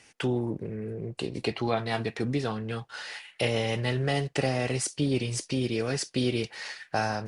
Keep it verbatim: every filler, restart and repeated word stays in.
tu, mh, che, che tu ne abbia più bisogno e nel mentre respiri, inspiri o espiri, ehm,